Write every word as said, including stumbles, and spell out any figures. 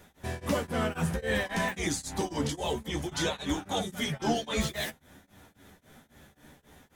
Cortando as T R. Estúdio ao vivo diário com Vidu Mangé.